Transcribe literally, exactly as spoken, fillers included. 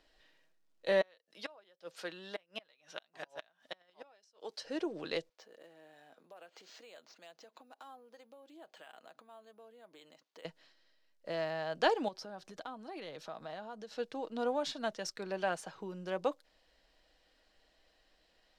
Eh, jag har gett upp för länge, länge sedan kan jag säga. Eh, jag är så otroligt eh, bara tillfreds med att jag kommer aldrig börja träna. Jag kommer aldrig börja bli nyttig. Eh, däremot så har jag haft lite andra grejer för mig. Jag hade för to- några år sedan att jag skulle läsa hundra böcker.